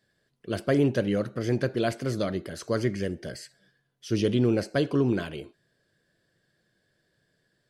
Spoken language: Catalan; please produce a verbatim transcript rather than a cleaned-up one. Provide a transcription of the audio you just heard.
L'espai interior presenta pilastres dòriques quasi exemptes, suggerint un espai columnari.